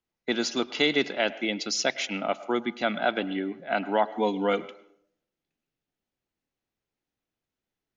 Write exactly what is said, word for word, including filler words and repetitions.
It is located at the intersection of Rubicam Avenue and Rockwell Road.